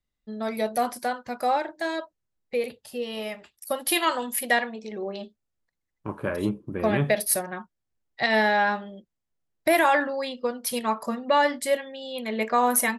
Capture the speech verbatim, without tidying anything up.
Non gli ho dato tanta corda perché continuo a non fidarmi di lui Ok, come bene. persona. Ehm, Però lui continua a coinvolgermi nelle cose